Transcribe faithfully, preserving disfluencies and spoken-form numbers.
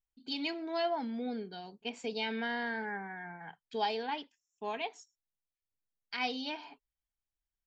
Tiene un nuevo mundo que se llama Twilight Forest. Ahí es,